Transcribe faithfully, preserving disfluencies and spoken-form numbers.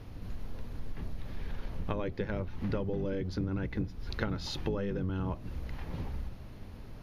I like to have double legs, and then I can kind of splay them out.